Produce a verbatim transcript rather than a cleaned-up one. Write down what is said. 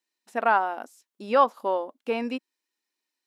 cerradas. Y ojo, Kendi